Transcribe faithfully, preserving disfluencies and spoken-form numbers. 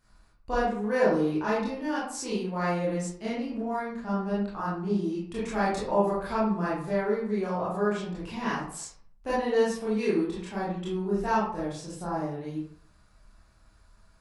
But really, I do not see why it is any more incumbent on me to try to overcome my very real aversion to cats than it is for you to try to do without their society.